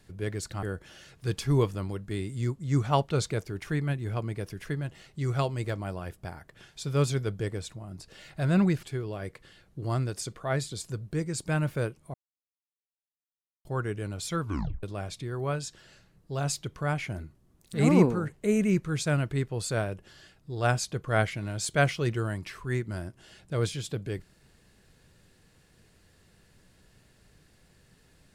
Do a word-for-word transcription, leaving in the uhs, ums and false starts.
The biggest con- the two of them would be, you you helped us get through treatment, you helped me get through treatment, you helped me get my life back. So those are the biggest ones. And then we've to like one that surprised us, the biggest benefit reported in a survey last year was less depression. eighty percent of people said less depression, especially during treatment. That was just a big